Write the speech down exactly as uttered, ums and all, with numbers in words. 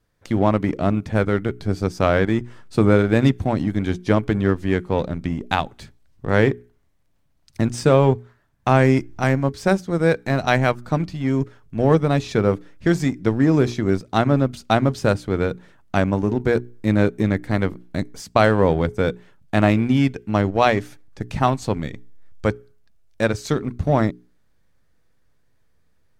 You want to be untethered to society so that at any point you can just jump in your vehicle and be out, right? And so I I am obsessed with it, and I have come to you more than I should have. Here's the the real issue is I'm an obs- I'm obsessed with it. I'm a little bit in a in a kind of spiral with it, and I need my wife to counsel me. But at a certain point,